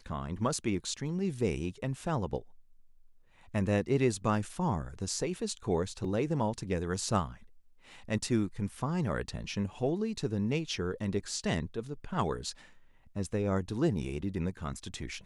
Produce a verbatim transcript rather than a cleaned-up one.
kind must be extremely vague and fallible, and that it is by far the safest course to lay them altogether aside, and to confine our attention wholly to the nature and extent of the powers as they are delineated in the Constitution.